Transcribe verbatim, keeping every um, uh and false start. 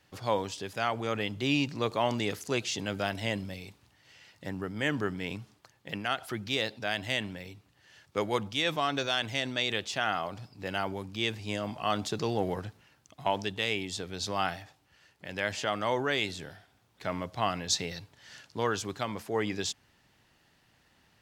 of hosts, if thou wilt indeed look on the affliction of thine handmaid, and remember me, and not forget thine handmaid, but wilt give unto thine handmaid a child, then I will give him unto the Lord all the days of his life, and there shall no razor come upon his head. Lord, as we come before you this